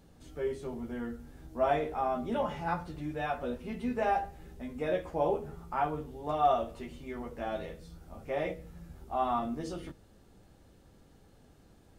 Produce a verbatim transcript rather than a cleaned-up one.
space over there, right? Um, you don't have to do that, but if you do that and get a quote, I would love to hear what that is, okay? Um, this is